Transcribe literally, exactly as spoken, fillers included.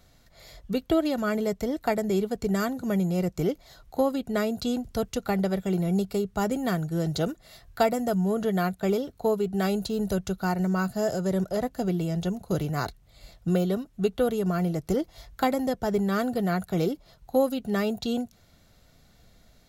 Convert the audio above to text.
Victoria மாநிலத்தில் கடந்த இருபத்தி நான்கு மணி நேரத்தில் கோவிட் நைன்டீன் தொற்று கண்டவர்களின் எண்ணிக்கை பதினான்கு என்றும் கடந்த மூன்று நாட்களில் கோவிட் நைன்டீன் தொற்று காரணமாக எவரும் இறக்கவில்லை என்றும் கூறினார். மேலும் விக்டோரியா மாநிலத்தில் கடந்த பதினான்கு நாட்களில் கோவிட் நைன்டீன்